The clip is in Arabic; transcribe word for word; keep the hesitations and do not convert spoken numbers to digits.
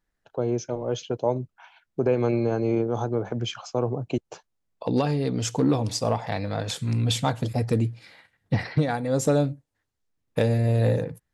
كويسة وعشرة عمر، ودايما يعني الواحد ما بيحبش يخسرهم أكيد. والله مش كلهم الصراحة، يعني مش مش معاك في الحتة دي. يعني مثلا آه،